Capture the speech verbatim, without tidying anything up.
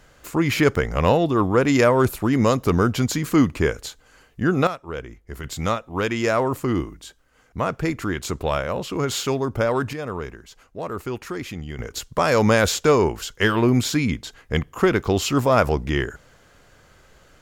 Free shipping on all their Ready Hour three-month emergency food kits. You're not ready if it's not Ready Hour Foods. My Patriot Supply also has solar power generators, water filtration units, biomass stoves, heirloom seeds, and critical survival gear.